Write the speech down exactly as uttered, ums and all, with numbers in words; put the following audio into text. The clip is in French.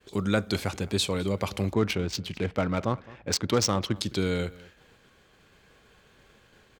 Au-delà de te faire taper sur les doigts par ton coach euh, si tu te lèves pas le matin, est-ce que toi c'est un truc qui te